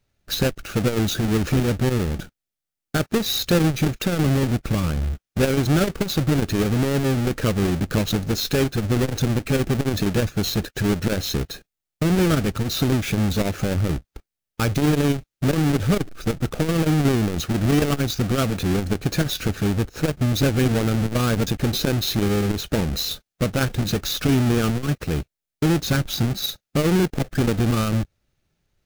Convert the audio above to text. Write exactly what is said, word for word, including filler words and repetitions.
except for those who will flee abroad. At this stage of terminal decline, there is no possibility of a normal recovery because of the state of the rot and the capability deficit to address it. Only radical solutions offer hope. Ideally, one would hope that the quarreling rulers would realize the gravity of the catastrophe that threatens everyone and arrive at a consensual response, but that is extremely unlikely. In its absence, only popular demand